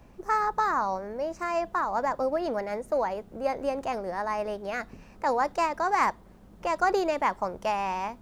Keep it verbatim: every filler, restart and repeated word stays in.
บ้าเปล่าไม่ใช่เปล่าว่าแบบเออผู้หญิงวันนั้นสวยเรียนเรียนเก่งหรืออะไรอะไรเงี้ยแต่ว่าแกก็แบบแกก็ดีในแบบของแก